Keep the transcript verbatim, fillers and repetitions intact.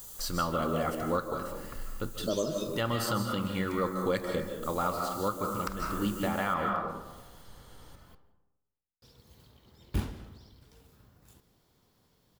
X M L that I would have to work with. But to demo something here real quick that allows us to work with it, I'm going to delete that out.